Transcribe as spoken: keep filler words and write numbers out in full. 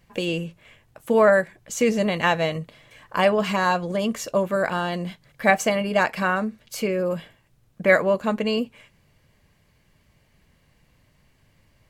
happy for Susan and Evan. I will have links over on craft sanity dot com to Barrett Wool Company.